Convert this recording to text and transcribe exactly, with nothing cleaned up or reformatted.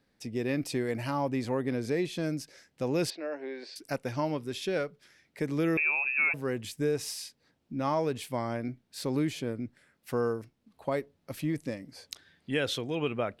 to get into, and how these organizations, the listener who's at the helm of the ship, could literally leverage this knowledge find solution for quite a few things. Yeah, so a little bit about